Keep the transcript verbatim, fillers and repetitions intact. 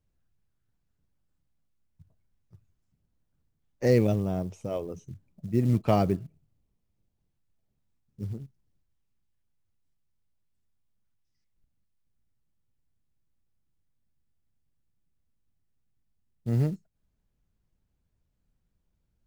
Eyvallah abi, sağ olasın. Bir mukabil. Hı hı. Hı hı.